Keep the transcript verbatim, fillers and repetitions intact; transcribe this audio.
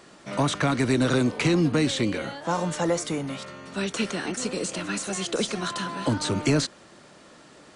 Oscar-Gewinnerin Kim Basinger. Warum verlässt du ihn nicht? Weil Ted der Einzige ist, der weiß, was ich durchgemacht habe. Und zum ersten